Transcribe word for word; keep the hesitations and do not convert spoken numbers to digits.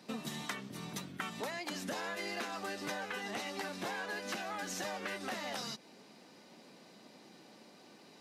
When you started out with nothing and you're proud that you're a self-made man.